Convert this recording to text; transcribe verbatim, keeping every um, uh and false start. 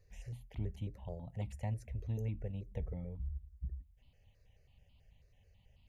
passes through a deep hole and extends completely beneath the grove.